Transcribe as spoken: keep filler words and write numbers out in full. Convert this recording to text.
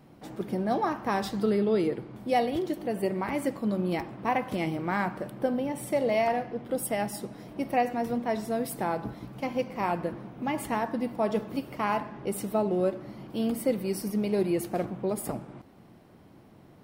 porque não há taxa do leiloeiro. E além de trazer mais economia para quem arremata, também acelera o processo e traz mais vantagens ao Estado, que arrecada mais rápido e pode aplicar esse valor em serviços e melhorias para a população.